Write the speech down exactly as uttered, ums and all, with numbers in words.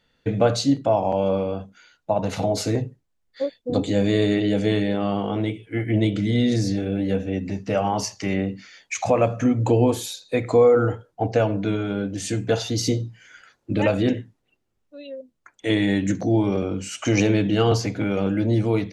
est bâti par, euh, par des Français. Ok. Donc il y avait, il y avait un- un é- une église, euh, il y avait des terrains. C'était, je crois, la plus grosse école en termes de, de superficie de la D'accord. ville. Oui, oui. Et du coup, euh, ce que j'aimais bien, c'est que euh, le niveau